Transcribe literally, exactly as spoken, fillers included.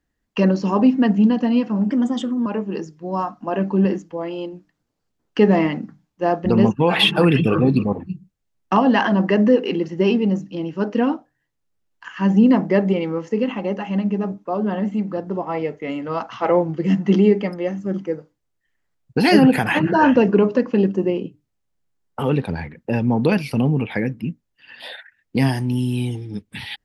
كانوا صحابي في مدينة تانية، فممكن مثلا اشوفهم مرة في الاسبوع، مرة كل اسبوعين كده يعني. ده ده بالنسبة الموضوع وحش قوي للدرجه دي برضه؟ اه لا، انا بجد الابتدائي بالنسبة يعني فترة حزينة بجد. يعني بفتكر حاجات احيانا كده بقعد مع نفسي بجد بعيط، يعني اللي هو حرام بجد ليه كان بيحصل كده. بس عايز انت اقول لك على حاجه. انت عن تجربتك في الابتدائي؟ هقول لك على حاجه، آه، موضوع التنمر والحاجات دي، يعني